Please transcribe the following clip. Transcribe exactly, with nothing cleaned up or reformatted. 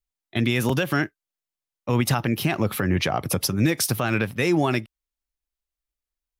N B A is a little different. Obi Toppin can't look for a new job. It's up to the Knicks to find out if they want to